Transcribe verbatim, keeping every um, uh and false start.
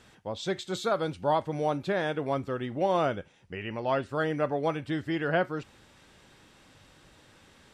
while six to sevens brought from one ten to one thirty-one. Medium and large frame number one and two feeder heifers